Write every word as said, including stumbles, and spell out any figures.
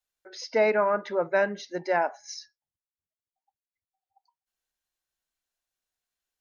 stayed on to avenge the deaths.